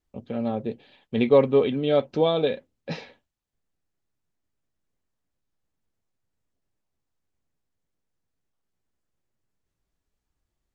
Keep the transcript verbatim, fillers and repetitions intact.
appena nati. Mi ricordo il mio attuale.